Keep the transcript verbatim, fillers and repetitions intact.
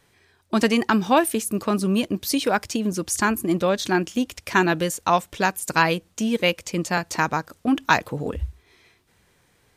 Unter den am häufigsten konsumierten psychoaktiven Substanzen in Deutschland liegt Cannabis auf Platz drei, direkt hinter Tabak und Alkohol.